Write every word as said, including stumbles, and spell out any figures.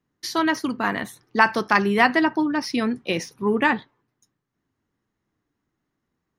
Zonas urbanas, la totalidad de la población es rural.